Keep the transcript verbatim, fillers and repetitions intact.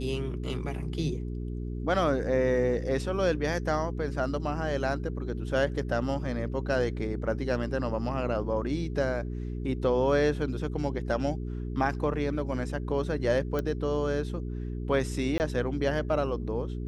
aquí en, en Barranquilla. Bueno, eh, eso lo del viaje estábamos pensando más adelante porque tú sabes que estamos en época de que prácticamente nos vamos a graduar ahorita y todo eso, entonces como que estamos más corriendo con esas cosas, ya después de todo eso, pues sí, hacer un viaje para los dos.